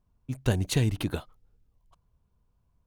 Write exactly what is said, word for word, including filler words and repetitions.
തനിച്ചായിരിക്കുക.